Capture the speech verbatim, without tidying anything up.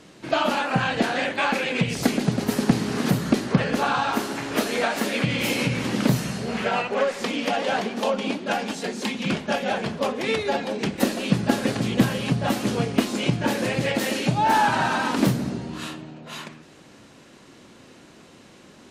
Toda raya del Carribisi, Huelva, lo diga escribir. Una poesía ya y bonita y sencillita, ya y cortita, muy discretita, refinadita, muy exquisita y requerida.